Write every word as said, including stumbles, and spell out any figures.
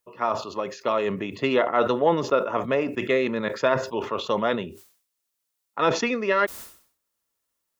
broadcasters like Sky and B T are, are the ones that have made the game inaccessible for so many. And I've seen the argument